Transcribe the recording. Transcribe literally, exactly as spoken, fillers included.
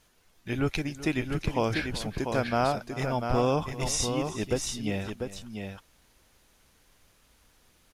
Les localités les plus proches sont Étama, Hénamport, Essives et Batignières.